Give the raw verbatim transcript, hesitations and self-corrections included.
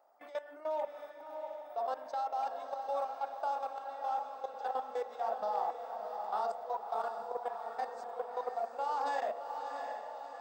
तमंचाबाजी और इकट्ठा बनाने वालों को जन्म दे दिया था। आज तो कानपुर में बनना है।